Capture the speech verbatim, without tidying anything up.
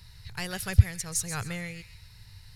I left my parents' house, I got married.